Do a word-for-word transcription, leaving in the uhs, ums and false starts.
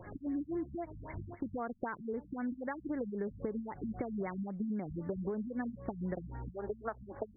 si porta Alessandra D'Angelo dell'Osteria Italiana di Melbourne. Buongiorno Alessandra. Buongiorno.